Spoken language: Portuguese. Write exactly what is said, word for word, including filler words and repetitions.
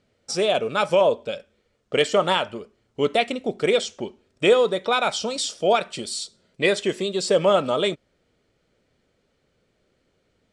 zero na volta. Pressionado, o técnico Crespo deu declarações fortes neste fim de semana, além